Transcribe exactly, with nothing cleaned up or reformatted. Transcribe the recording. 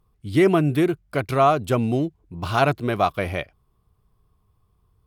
یہ مندر کٹرا، جموں، بھارت میں واقع ہے۔